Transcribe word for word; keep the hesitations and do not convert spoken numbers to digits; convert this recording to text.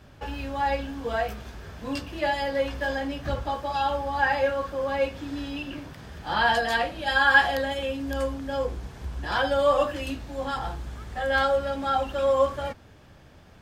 Iwai luai, mukia ele talani ka papa awai o ka waiki. Ala ia ele e no no, nalo o ka ipuha, ka laula mau ka o ka